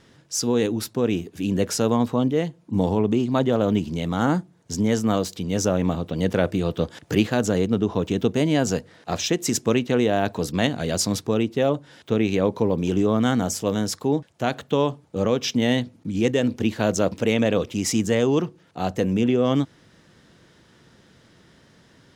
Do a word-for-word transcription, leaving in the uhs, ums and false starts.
svoje úspory v indexovom fonde, mohol by ich mať, ale on ich nemá. Z neznalosti, nezaujíma ho to, netrápi ho to. Prichádza jednoducho tieto peniaze. A všetci sporitelia, ako sme, a ja som sporiteľ, ktorých je okolo milióna na Slovensku, takto ročne jeden prichádza v priemere o tisíc eur a ten milión